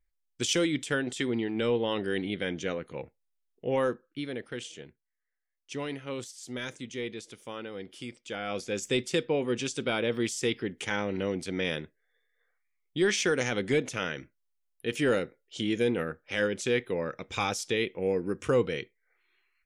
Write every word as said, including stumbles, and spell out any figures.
The show you turn to when you're no longer an evangelical, or even a Christian. Join hosts Matthew J. DiStefano and Keith Giles as they tip over just about every sacred cow known to man. You're sure to have a good time, if you're a heathen or heretic or apostate or reprobate.